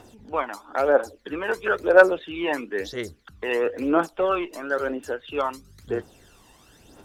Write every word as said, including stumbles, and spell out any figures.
Bueno, a ver, primero quiero aclarar lo siguiente. Sí. Eh, no estoy en la organización de